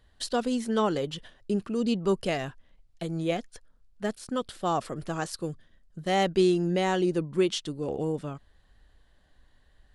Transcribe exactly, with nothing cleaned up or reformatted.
Most of his knowledge included Beaucaire, and yet that's not far from Tarascon, there being merely the bridge to go over.